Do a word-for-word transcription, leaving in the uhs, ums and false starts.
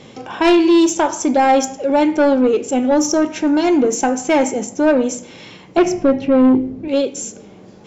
highly subsidized rental rates, and also tremendous success as tourist expert rates